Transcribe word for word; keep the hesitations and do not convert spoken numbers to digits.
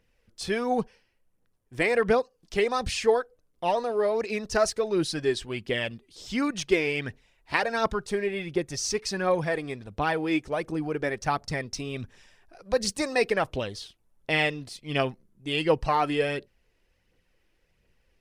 Two, Vanderbilt came up short on the road in Tuscaloosa this weekend. Huge game. Had an opportunity to get to six and oh heading into the bye week. Likely would have been a top ten team, but just didn't make enough plays. And, you know, Diego Pavia